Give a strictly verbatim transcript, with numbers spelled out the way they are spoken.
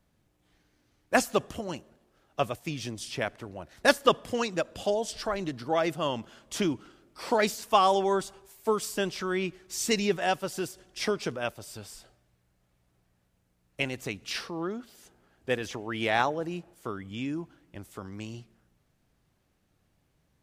That's the point of Ephesians chapter one. That's the point that Paul's trying to drive home to Christ's followers, first century, city of Ephesus, church of Ephesus. And it's a truth that is reality for you and for me.